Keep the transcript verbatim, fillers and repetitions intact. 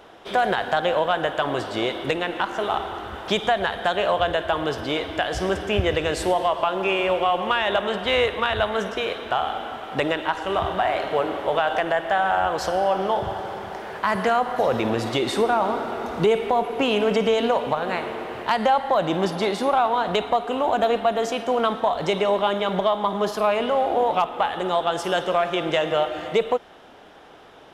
Kita nak tarik orang datang masjid dengan akhlak. Kita nak tarik orang datang masjid tak semestinya dengan suara panggil orang, mailah masjid, mailah masjid. Tak. Dengan akhlak baik pun orang akan datang seronok. Ada apa di masjid surau? Depa pi nu jadi elok perangai. Ada apa di masjid surau? Depa keluar daripada situ nampak jadi orang yang beramah mesra elok, rapat dengan orang silaturahim jaga. Depa